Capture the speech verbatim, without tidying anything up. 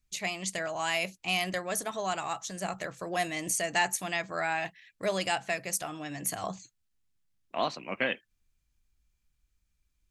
change their life, and there wasn't a whole lot of options out there for women. So that's whenever I really got focused on women's health. Awesome. Okay.